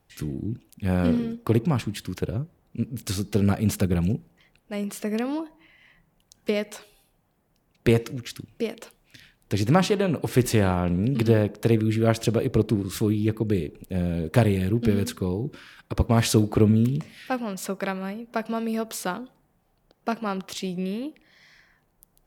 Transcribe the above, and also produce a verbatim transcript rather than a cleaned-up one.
účtů. Mm. Kolik máš účtů teda? To, to na Instagramu? Na Instagramu? Pět. Pět účtů? Pět. Takže ty máš jeden oficiální, kde, který využíváš třeba i pro tu svoji jakoby, eh, kariéru pěveckou, mm. a pak máš soukromý. Pak mám soukromý, pak mám jeho psa, pak mám třídní